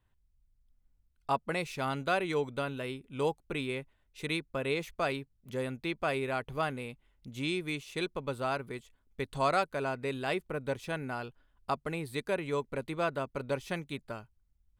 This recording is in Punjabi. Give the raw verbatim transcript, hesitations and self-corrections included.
ਆਪਣੇ ਸ਼ਾਨਦਾਰ ਯੋਗਦਾਨ ਲਈ ਲੋਕਪ੍ਰਿਯ ਸ਼੍ਰੀ ਪਰੇਸ਼ ਭਾਈ ਜਯੰਤੀ ਭਾਈ ਰਾਠਵਾ ਨੇ ਜੀ ਵੀਹ ਸ਼ਿਲਪ ਬਾਜ਼ਾਰ ਵਿੱਚ ਪਿਥੌਰਾ ਕਲਾ ਦੇ ਲਾਈਵ ਪ੍ਰਦਰਸ਼ਨ ਨਾਲ ਆਪਣੀ ਜ਼ਿਕਰਯੋਗ ਪ੍ਰਤਿਭਾ ਦਾ ਪ੍ਰਦਰਸ਼ਨ ਕੀਤਾ।